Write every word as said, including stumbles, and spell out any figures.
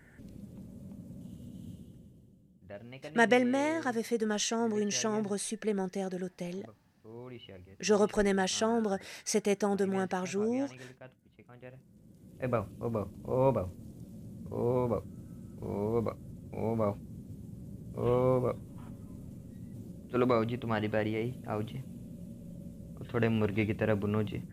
Ma belle-mère avait fait de ma chambre une chambre supplémentaire de l'hôtel. Je reprenais ma chambre, c'était tant de moins par jour. चलो बाबूजी तुम्हारी बारी आई, आओ जी, थोड़े मुर्गे की तरह बुनो जी।